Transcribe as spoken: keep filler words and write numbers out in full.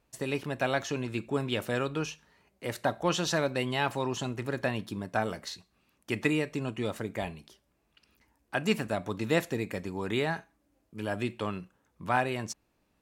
στελέχη μεταλλάξεων ειδικού ενδιαφέροντος, επτακόσια σαράντα εννέα αφορούσαν τη Βρετανική μετάλλαξη και τρία την Νοτιοαφρικάνικη. Αντίθετα από τη δεύτερη κατηγορία, δηλαδή των variants